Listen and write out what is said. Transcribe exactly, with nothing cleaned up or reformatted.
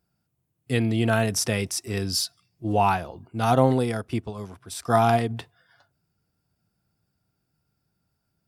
in the United States is wild. Not only are people overprescribed,